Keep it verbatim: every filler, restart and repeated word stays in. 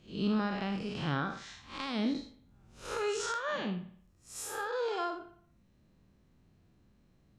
in my bank account and free time. Sign up.